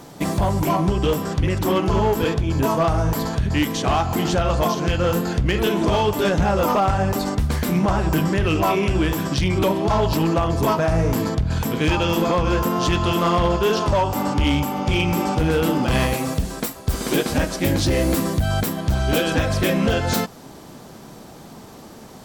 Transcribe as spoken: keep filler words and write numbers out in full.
Ik van die moeder met geloven in de waard. Ik zag mezelf als ridder met een grote hellebaard. Maar de middeleeuwen zien toch al zo lang voorbij. Ridder worden zit er nou dus ook niet in voor mij. Het heeft geen zin, het heeft geen nut.